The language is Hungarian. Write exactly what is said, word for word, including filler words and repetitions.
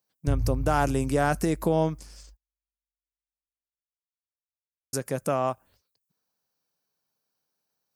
nem tudom, darling játékom, ezeket a